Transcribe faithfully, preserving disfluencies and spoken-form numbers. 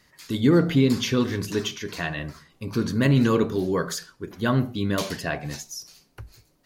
The European children's literature canon includes many notable works with young female protagonists.